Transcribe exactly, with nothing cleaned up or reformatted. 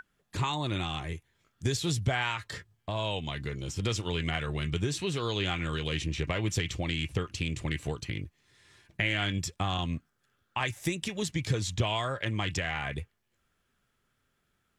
Colin and I, this was back, oh my goodness, it doesn't really matter when, but this was early on in a relationship. I would say twenty thirteen, twenty fourteen. And um, I think it was because Dar and my dad